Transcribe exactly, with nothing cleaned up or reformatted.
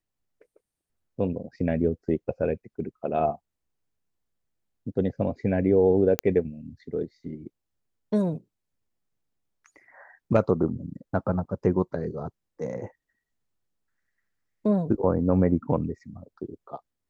どんどんシナリオ追加されてくるから、本当にそのシナリオを追うだけでも面白いし、うん。バトルもね、なかなか手応えがあって、うん。すごいのめり込んでしまうというか。